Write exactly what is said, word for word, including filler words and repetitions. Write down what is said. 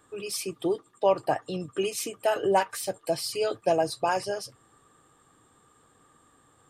La sol·licitud porta implícita l'acceptació de les bases.